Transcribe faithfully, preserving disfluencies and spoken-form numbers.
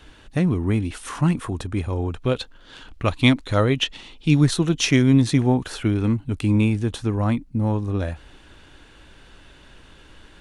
They were really frightful to behold, but, plucking up courage, he whistled a tune as he walked through them, looking neither to the right nor the left.